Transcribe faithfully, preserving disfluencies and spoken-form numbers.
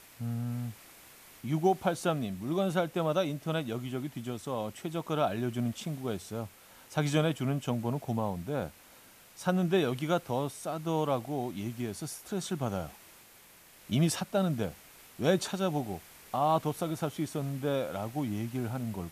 음, 육오팔삼 님, 물건 살 때마다 인터넷 여기저기 뒤져서 최저가를 알려주는 친구가 있어요. 사기 전에 주는 정보는 고마운데 샀는데 여기가 더 싸더라고 얘기해서 스트레스를 받아요. 이미 샀다는데 왜 찾아보고 아, 더 싸게 살 수 있었는데 라고 얘기를 하는 걸까?